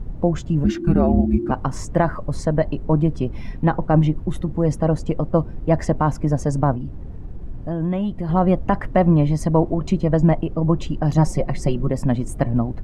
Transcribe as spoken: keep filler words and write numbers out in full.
pouští veškerá logika a strach o sebe i o děti. Na okamžik ustupuje starosti o to, jak se pásky zase zbaví. Lne jí k hlavě tak pevně, že sebou určitě vezme i obočí a řasy, až se jí bude snažit strhnout.